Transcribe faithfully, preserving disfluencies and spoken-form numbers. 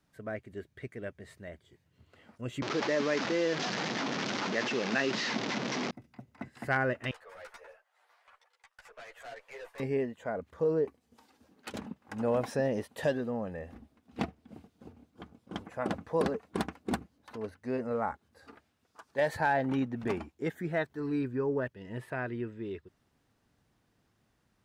somebody could just pick it up and snatch it. Once you put that right there, you got you a nice solid anchor right there. Somebody try to get up in here to try to pull it. You know what I'm saying? It's tethered on there. I'm trying to pull it so it's good and locked. That's how it need to be. If you have to leave your weapon inside of your vehicle,